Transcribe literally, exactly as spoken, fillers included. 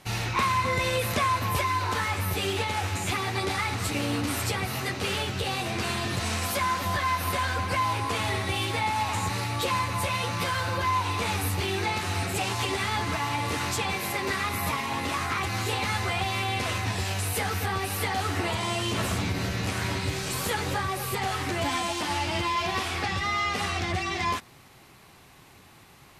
At least that's how I see it. Having a dream's just the beginning. So far, so great, believe it. Can't take away this feeling. Taking a ride, the chance on my side. Yeah, I can't wait. So far, so great. So far, so great.